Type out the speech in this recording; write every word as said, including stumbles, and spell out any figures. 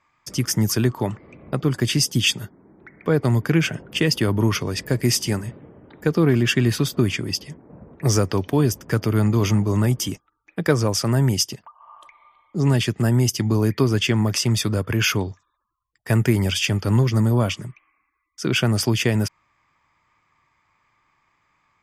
Стикс не целиком, а только частично, поэтому крыша частью обрушилась, как и стены, которые лишились устойчивости. Зато поезд, который он должен был найти, оказался на месте. Значит, на месте было и то, зачем Максим сюда пришел. Контейнер с чем-то нужным и важным. Совершенно случайно